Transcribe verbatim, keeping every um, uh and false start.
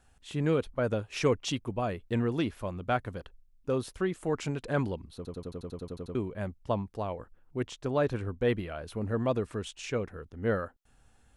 She knew it by the Shochikubai in relief on the back of it, those three fortunate emblems of ooh and plum flower, which delighted her baby eyes when her mother first showed her the mirror.